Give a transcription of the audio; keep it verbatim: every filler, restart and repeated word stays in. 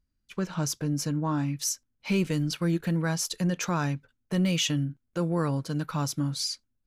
with husbands and wives, havens where you can rest in the tribe, the nation, the world, and the cosmos.